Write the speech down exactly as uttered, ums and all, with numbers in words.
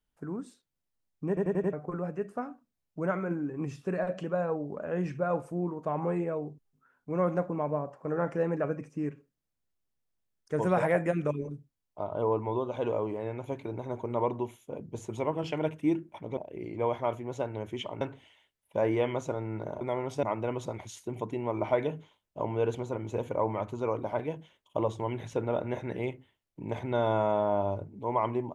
فلوس، ندفع كل واحد يدفع، ونعمل نشتري اكل بقى وعيش بقى وفول وطعميه و... ونقعد ناكل مع بعض. كنا بنعمل كده ايام الاعداد كتير، كانت هو بتبقى بصراحة حاجات جامده والله. آه، هو الموضوع ده حلو قوي. يعني انا فاكر ان احنا كنا برضو في، بس بصراحه ما كناش بنعملها كتير. احنا كنا لو احنا عارفين مثلا ان مفيش عندنا في ايام مثلا، كنا نعمل مثلا عندنا مثلا حصتين فاضيين ولا حاجه، او مدرس مثلا مسافر او معتذر ولا حاجه، خلاص نعمل حسابنا بقى ان احنا ايه، ان احنا ان هم عاملين